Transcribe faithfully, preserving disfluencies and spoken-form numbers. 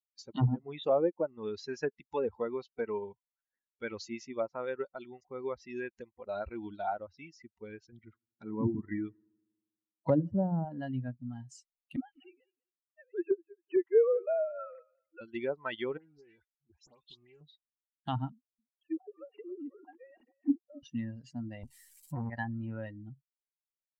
se pone Ujú. muy suave cuando es ese tipo de juegos, pero, pero sí, si vas a ver algún juego así de temporada regular o así, sí puede ser algo aburrido. ¿Cuál es la, la liga que más? Que más? Yo creo la- las ligas mayores de, de Estados Unidos. Ajá. Estados Unidos son de un gran nivel, ¿no?